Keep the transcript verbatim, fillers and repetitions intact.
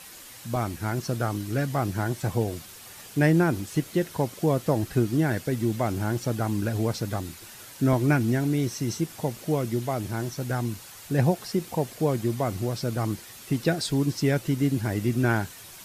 บ้านหางสะดำและบ้านหางสะโหงในนั้นสิบเจ็ดครอบครัวต้องถูกย้ายไปอยู่บ้านหางสะดำและหัวสะดำนอกนั้นยังมีสี่สิบครอบครัวอยู่บ้านหางสะดำและหกสิบครอบครัวอยู่บ้านหัวสะดำที่จะสูญเสียที่ดินไหดินนา